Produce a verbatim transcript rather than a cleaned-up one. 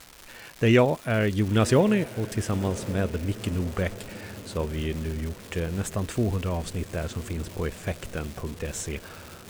Där jag är Jonas Jani och tillsammans med Micke Nordbäck så har vi nu gjort nästan tvåhundra avsnitt där som finns på effekten punkt se.